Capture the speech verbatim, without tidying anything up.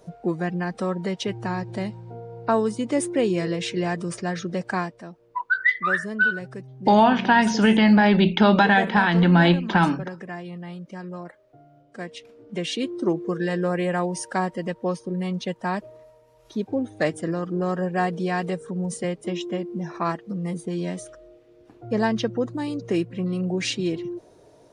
guvernator de cetate, a auzit despre ele și le-a dus la judecată. Văzându-le cât de All tracks written by Victor Baratta and Mike Trump. Fără graie înaintea lor, căci, deși trupurile lor erau uscate de postul neîncetat, chipul fețelor lor radia de frumusețe și de har dumnezeiesc. El a început mai întâi prin lingușiri,